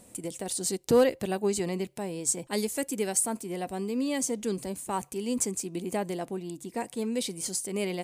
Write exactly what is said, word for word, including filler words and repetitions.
del terzo settore per la coesione del paese. Agli effetti devastanti della pandemia si è aggiunta infatti l'insensibilità della politica che invece di sostenere le